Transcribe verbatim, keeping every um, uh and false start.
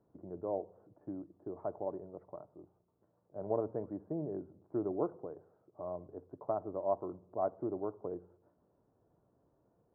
teaching adults to, to high-quality English classes. And one of the things we've seen is through the workplace, um, if the classes are offered by, through the workplace,